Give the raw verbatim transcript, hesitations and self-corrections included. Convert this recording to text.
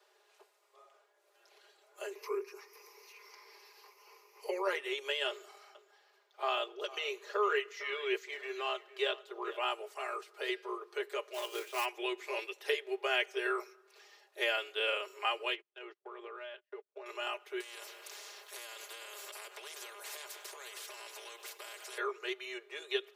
Thanks, preacher. All right, amen. Uh, let me encourage you, if you do not get the Revival Fires paper, to pick up one of those envelopes on the table back there. And uh, my wife knows where they're at. She'll point them out to you. And uh, I believe they're half price envelopes back there. Maybe you do get